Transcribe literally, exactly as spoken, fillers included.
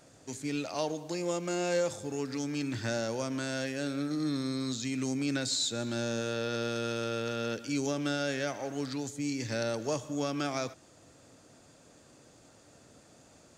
في الأرض وما يخرج منها وما ينزل من السماء وما يعرج فيها وهو معكم